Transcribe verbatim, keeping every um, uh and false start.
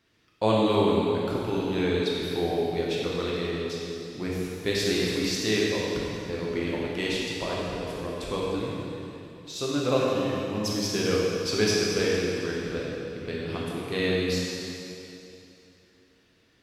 on loan a couple of years before we actually got relegated. With basically, if we stayed up, there would be an obligation to buy the player for around twelve million. Suddenly the value once we stayed up. So basically, the players didn't really play. We played a handful of games.